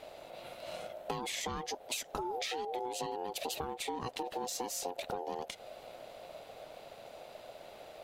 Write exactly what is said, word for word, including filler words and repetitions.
É um sódio escondido nos alimentos, principalmente aquele que você sempre condena.